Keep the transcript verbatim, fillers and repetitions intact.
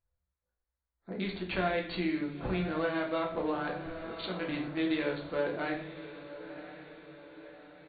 I used to try to clean the lab up a lot for some of these videos, but I